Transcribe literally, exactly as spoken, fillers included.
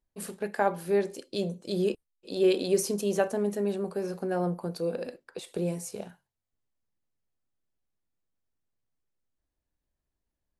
Eu fui para Cabo Verde e e e e eu senti exatamente a mesma coisa quando ela me contou a a experiência.